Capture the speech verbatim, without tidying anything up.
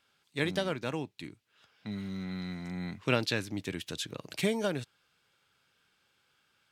やりたがるだろうっていう、うーんフランチャイズ見てる人たちが県外の